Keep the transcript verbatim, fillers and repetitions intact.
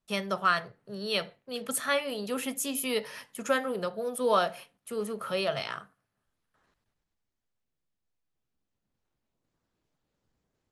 天的话，你也你不参与，你就是继续就专注你的工作就就可以了呀。